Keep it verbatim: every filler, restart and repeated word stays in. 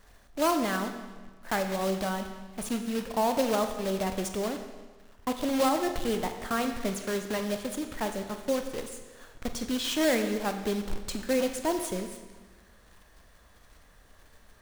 "Well now," cried Wali Dad, as he viewed all the wealth laid at his door, "I can well repay that kind prince for his magnificent present of horses, but to be sure you have been to great expenses."